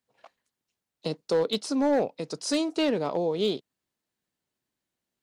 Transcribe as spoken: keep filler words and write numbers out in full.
えっと、いつも、えっと、ツインテールが多い